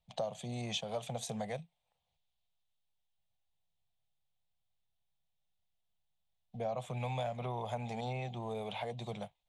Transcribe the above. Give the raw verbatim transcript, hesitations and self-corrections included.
تعرفيه شغال في نفس المجال؟ بيعرفوا ان هم يعملوا هاند ميد والحاجات دي كلها؟